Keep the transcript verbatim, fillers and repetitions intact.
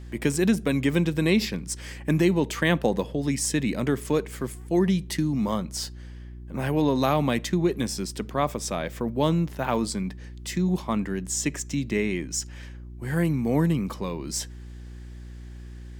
because it has been given to the nations, and they will trample the holy city underfoot for forty-two months. And I will allow my two witnesses to prophesy for one thousand two hundred sixty days, wearing mourning clothes.